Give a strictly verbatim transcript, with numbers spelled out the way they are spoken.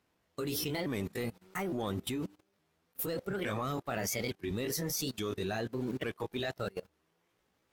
Originalmente, I Want You fue programado para ser el primer sencillo del álbum recopilatorio.